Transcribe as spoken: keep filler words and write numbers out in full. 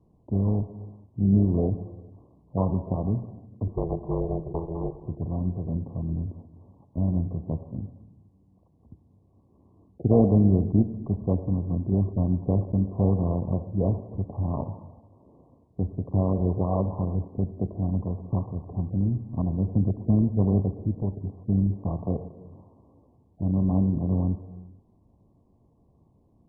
still renewal body-body, with the lens of impermanence and imperfection. Today I bring you a deep discussion with my dear friend Justin Koval of Yes to Tao. Yes to Tao is a wild harvested botanical chocolate company on a mission to change the way that people consume chocolate and reminding everyone